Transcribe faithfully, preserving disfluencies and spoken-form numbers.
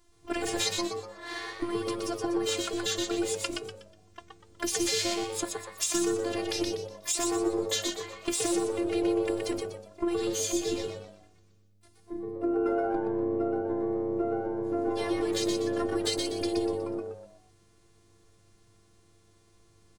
произошло. Мы идем за помощью к нашим близким. Посвящается самым дорогим, самым лучшим и самым любимым людям моей семьи. Необычный, обычный день.